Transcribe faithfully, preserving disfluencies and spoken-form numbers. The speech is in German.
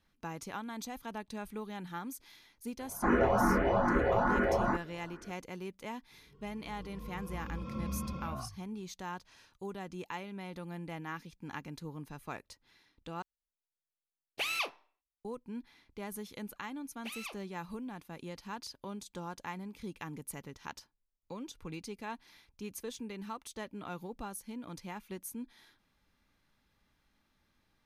Bei T-Online-Chefredakteur Florian Harms sieht das so aus. Die objektive Realität erlebt er, wenn er den Fernseher anknipst, aufs Handy starrt oder die Eilmeldungen der Nachrichtenagenturen verfolgt. Dort der sich ins einundzwanzigste Jahrhundert verirrt hat und dort einen Krieg angezettelt hat. Und Politiker, die zwischen den Hauptstädten Europas hin und her flitzen